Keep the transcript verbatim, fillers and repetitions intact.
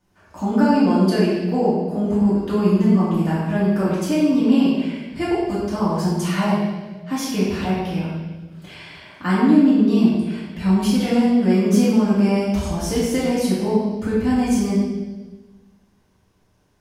건강이 먼저 있고 공부도 있는 겁니다. 그러니까 우리 채희님이 회복부터 우선 잘 하시길 바랄게요. 안유미님, 병실은 왠지 모르게 더 쓸쓸해지고 불편해지는